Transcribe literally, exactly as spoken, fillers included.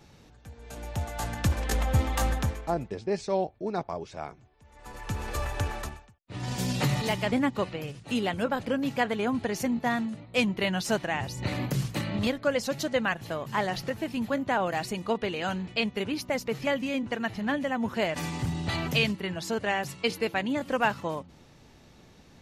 Antes de eso, una pausa. La cadena COPE y la Nueva Crónica de León presentan Entre Nosotras. Miércoles ocho de marzo, a las trece cincuenta horas en COPE León, entrevista especial Día Internacional de la Mujer. Entre Nosotras, Estefanía Trobajo.